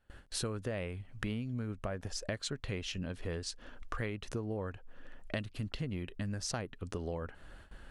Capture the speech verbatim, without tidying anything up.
So they, being moved by this exhortation of his, prayed to the Lord, and continued in the sight of the Lord.